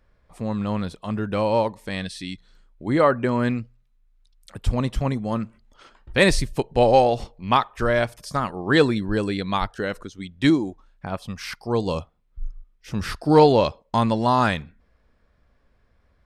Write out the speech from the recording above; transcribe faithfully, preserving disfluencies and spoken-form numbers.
form known as Underdog Fantasy. We are doing a twenty twenty-one fantasy football mock draft. It's not really, really a mock draft because we do have some Skrilla, some Skrilla on the line.